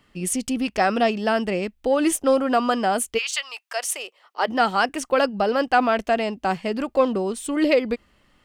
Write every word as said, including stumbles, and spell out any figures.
CCTV. Camera ಇಲ್ಲಾಂದ್ರೆ ಪೊಲೀಸ್ನೋರು ನಮ್ಮನ್ನ ಸ್ಟೇಷನ್ನಿಗ್ ಕರ್ಸಿ ಅದ್ನ ಹಾಕಿಸ್ಕೊಳಕ್ ಬಲ್ವಂತ ಮಾಡ್ತಾರೆ ಅಂತ ಹೆದ್ರುಕೊಂಡು ಸುಳ್ಳ್ ಹೇಳ್ಬಿಟ್